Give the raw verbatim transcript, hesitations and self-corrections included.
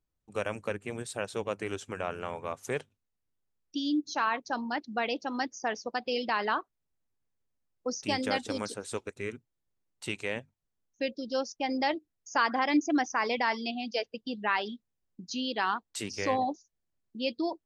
गरम करके मुझे सरसों का तेल उसमें डालना होगा, फिर? तीन चार चम्मच बड़े चम्मच सरसों का तेल डाला। उसके तीन चार अंदर चम्मच तुझ सरसों का तेल। ठीक है। फिर तुझे उसके अंदर साधारण से मसाले डालने हैं, जैसे कि राई, जीरा, ठीक है। सौंफ। ये तू